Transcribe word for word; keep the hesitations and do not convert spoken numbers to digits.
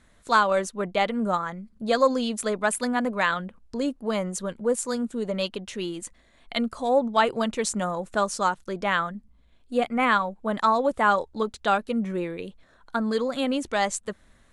Flowers were dead and gone, yellow leaves lay rustling on the ground, bleak winds went whistling through the naked trees, and cold white winter snow fell softly down. Yet now, when all without looked dark and dreary, on little Annie's breast the